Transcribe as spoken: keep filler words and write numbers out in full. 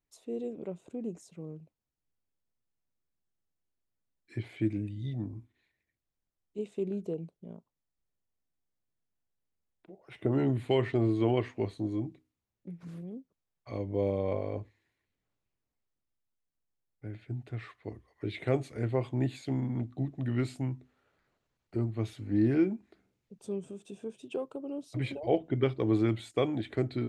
Ferien- oder Frühlingsrollen? Ephelin. Epheliden, ja. Boah, ich kann mir irgendwie vorstellen, dass es Sommersprossen sind. Mhm. Aber bei Wintersport. Aber ich kann es einfach nicht so mit gutem Gewissen irgendwas wählen. So einen fünfzig fünfzig Joker benutzt du Habe ich vielleicht? auch gedacht, aber selbst dann, ich könnte